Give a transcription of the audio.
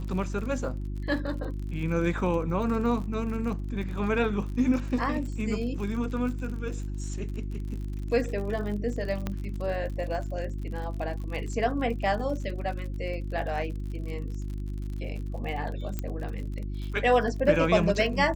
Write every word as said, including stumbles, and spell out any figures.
tomar cerveza. Y nos dijo, no, no, no, no, no, no, tienes que comer algo. Y no, ah, y ¿sí? no pudimos tomar cerveza, sí. Pues seguramente será un tipo de terraza destinado para comer. Si era un mercado, seguramente, claro, ahí tienes que comer algo, seguramente. Pero, pero bueno, espero pero que cuando mucha... vengas